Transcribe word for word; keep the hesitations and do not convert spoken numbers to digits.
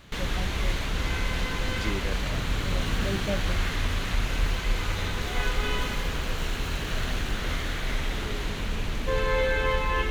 जी धन्यवाद।